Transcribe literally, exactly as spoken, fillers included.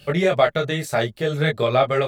ପଡ଼ିଆ ବାଟ ଦେଇ ସାଇକେଲରେ ଗଲାବେଳ